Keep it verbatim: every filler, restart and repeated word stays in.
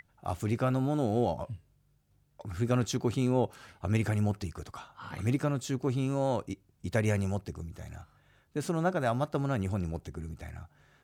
アフリカのものを、アフリカの中古品をアメリカに持っていくとか、はい、アメリカの中古品を イ, イタリアに持っていくみたいな、でその中で余ったものは日本に持ってくるみたいな、